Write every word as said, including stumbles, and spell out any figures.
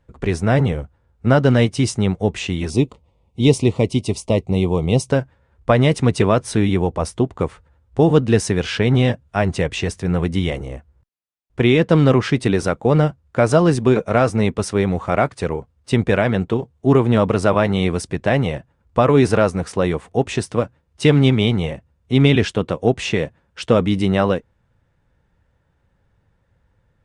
К признанию, надо найти с ним общий язык, если хотите встать на его место, понять мотивацию его поступков, повод для совершения антиобщественного деяния. При этом нарушители закона, казалось бы, разные по своему характеру, темпераменту, уровню образования и воспитания, порой из разных слоев общества, тем не менее, имели что-то общее, что объединяло